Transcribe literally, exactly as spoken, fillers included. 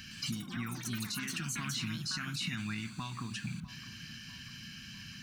体由五节正方形镶嵌为包构成。